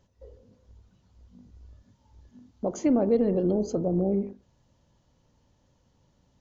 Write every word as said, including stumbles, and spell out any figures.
Максим Аверин вернулся домой.